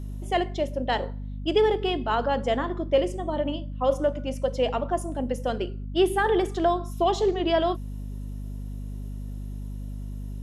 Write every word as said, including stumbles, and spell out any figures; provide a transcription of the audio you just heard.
Select చేస్తుంటారు. ఇదివరకే బాగా జనాలకు తెలిసిన వారిని హౌస్ లోకి తీసుకొచ్చే అవకాశం కనిపిస్తోంది. ఈసారి లిస్టులో సోషల్ మీడియాలో